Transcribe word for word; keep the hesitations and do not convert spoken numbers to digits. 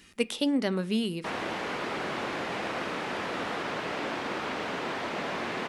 The Kingdom of Eve.